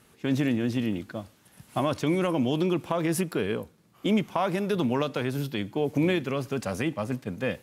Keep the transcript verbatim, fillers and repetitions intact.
현실은 현실이니까 아마 정유라가 모든 걸 파악했을 거예요. 이미 파악했는데도 몰랐다 했을 수도 있고 국내에 들어와서 더 자세히 봤을 텐데